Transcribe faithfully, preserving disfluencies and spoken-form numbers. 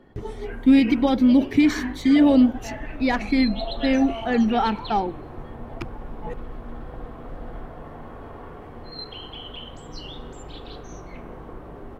Dwi wedi bod yn lwcus tu hwnt i allu byw yn fy ardal.